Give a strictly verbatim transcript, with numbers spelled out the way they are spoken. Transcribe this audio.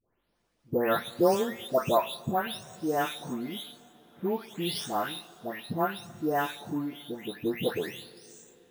There are stories about Tang Xia Kui, Fu Qi Han, and Tang Xia Kui in the database.